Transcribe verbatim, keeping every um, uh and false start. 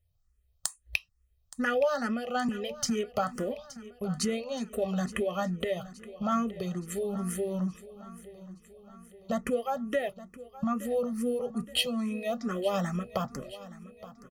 Lawala ma rangine tye papo ojenge i kom lutwo adek ma obedo buru buru latwok adek ma buru buru ocung i nget lawala ma papo.